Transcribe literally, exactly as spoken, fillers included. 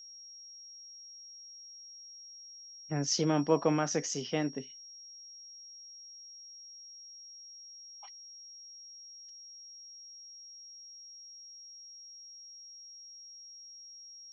Encima un poco más exigente.